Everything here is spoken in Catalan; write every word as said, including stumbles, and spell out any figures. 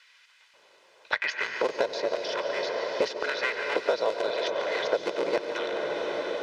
Aquesta importància dels somnis és present en moltes altres històries d'àmbit oriental.